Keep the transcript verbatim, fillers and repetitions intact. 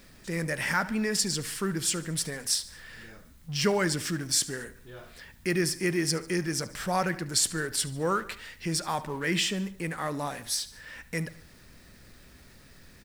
And that happiness is a fruit of circumstance. Yeah. Joy is a fruit of the Spirit. Yeah. It is, it is a, it is a product of the Spirit's work, his operation in our lives. And